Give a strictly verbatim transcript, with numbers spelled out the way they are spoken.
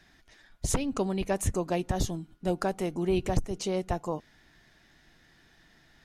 Zein komunikatzeko gaitasun daukate gure ikastetxeetako